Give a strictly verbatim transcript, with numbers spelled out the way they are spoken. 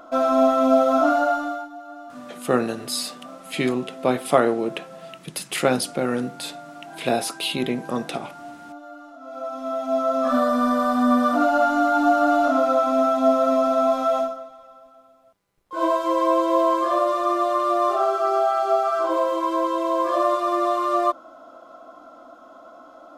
Furnace, fueled by firewood, with a transparent flask heating on top.